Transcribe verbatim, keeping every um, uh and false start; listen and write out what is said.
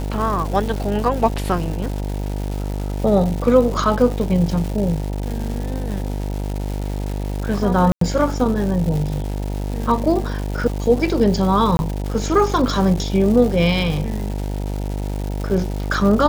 좋다. 완전 건강 밥상이네. 어, 그리고 가격도 괜찮고. 음. 그래서 아. 나는 수락산 해는 거기 음. 하고 그 거기도 괜찮아. 그 수락산 가는 길목에 음. 그 강가